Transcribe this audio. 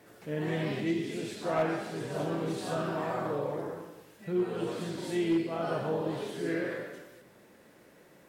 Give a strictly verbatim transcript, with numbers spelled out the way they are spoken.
and in Jesus Christ, his only Son, our Lord, who was conceived by the Holy Spirit,